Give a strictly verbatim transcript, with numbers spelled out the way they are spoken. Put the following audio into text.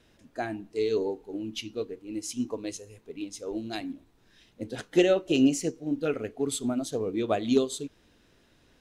o con un chico que tiene cinco meses de experiencia o un año. Entonces creo que en ese punto el recurso humano se volvió valioso.